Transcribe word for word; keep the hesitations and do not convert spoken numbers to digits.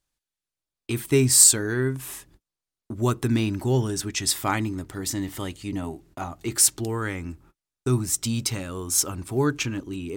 if they serve what the main goal is, which is finding the person, if like, you know, uh, exploring those details, unfortunately,